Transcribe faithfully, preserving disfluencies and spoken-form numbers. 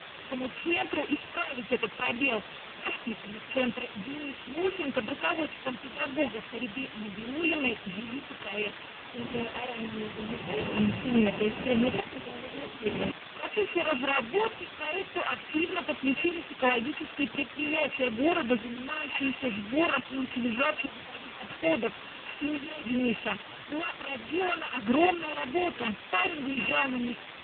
По центру исправить этот пробел. Простите, в центре Денис Мухенко доказывает, что педагога среди Набиулиной жили такая в процессе разработки к проекту активно подключились экологические предприятия города, занимающиеся сбором и утилизацией отходов. В семье Дениса была проделана огромная работа. Парень выезжал на них